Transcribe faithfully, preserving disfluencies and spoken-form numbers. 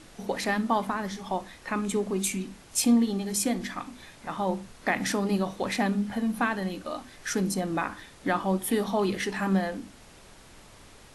火山爆发的时候，他们就会去亲历那个现场，然后感受那个火山喷发的那个瞬间吧。然后最后也是他们